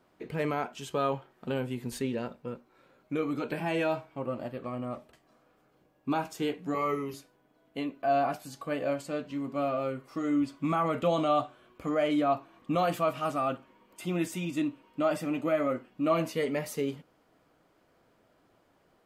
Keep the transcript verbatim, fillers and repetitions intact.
play match as well. I don't know if you can see that, but look, we've got De Gea. Hold on, edit line up. Matip, Rose, in uh, Azpilicueta, Sergio Roberto, Cruz, Maradona, Pereira, ninety-five Hazard, team of the season, ninety-seven Aguero, ninety-eight Messi.